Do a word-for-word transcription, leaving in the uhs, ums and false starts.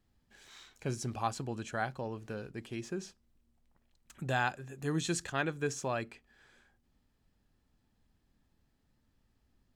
because it's impossible to track all of the, the cases, that there was just kind of this like